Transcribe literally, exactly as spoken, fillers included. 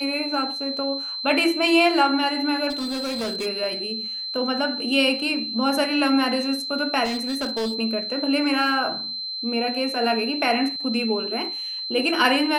मेरे हिसाब से तो। बट इसमें ये लव मैरिज में अगर तुमसे कोई गलती हो जाएगी तो मतलब ये है कि बहुत सारी लव मैरिजेस को तो पेरेंट्स भी सपोर्ट नहीं करते। भले मेरा मेरा केस अलग है कि पेरेंट्स खुद ही बोल रहे हैं, लेकिन अरेंज